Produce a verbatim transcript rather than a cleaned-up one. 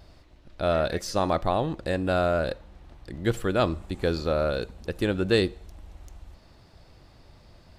uh, it's not my problem, and uh, good for them, because uh, at the end of the day,